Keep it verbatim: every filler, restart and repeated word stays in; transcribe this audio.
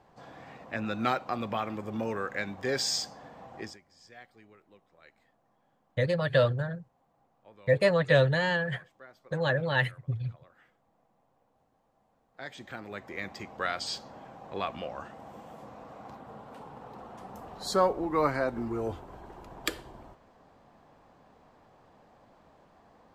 and the nut on the bottom of the motor, and this is exactly what it looked like. Kiểu cái môi trường nó kiểu cái môi trường nó đúng rồi đúng rồi. I actually kind of like the antique brass a lot more. So we'll go ahead and we'll